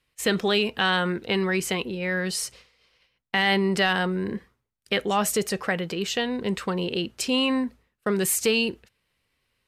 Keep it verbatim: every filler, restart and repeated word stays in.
simply, um, in recent years. And um, it lost its accreditation in twenty eighteen from the state.